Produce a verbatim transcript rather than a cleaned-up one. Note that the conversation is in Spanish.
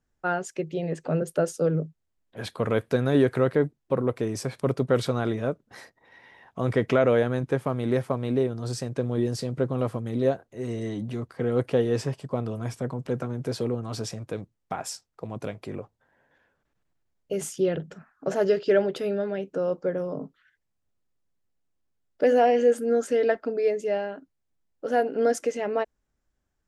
paz que tienes cuando estás solo. Es correcto, ¿no? Yo creo que por lo que dices, por tu personalidad, aunque claro, obviamente familia es familia y uno se siente muy bien siempre con la familia, eh, yo creo que hay veces que cuando uno está completamente solo uno se siente en paz, como tranquilo. Es cierto. O sea, yo quiero mucho a mi mamá y todo, pero pues a veces, no sé, la convivencia, o sea, no es que sea mal,